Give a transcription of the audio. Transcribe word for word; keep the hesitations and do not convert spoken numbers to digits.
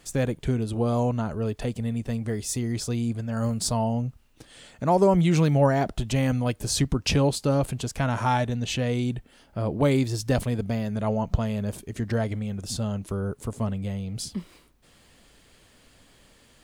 aesthetic to it as well, not really taking anything very seriously, even their own song. And although I'm usually more apt to jam like the super chill stuff and just kind of hide in the shade, uh, Waves is definitely the band that I want playing if, if you're dragging me into the sun for, for fun and games.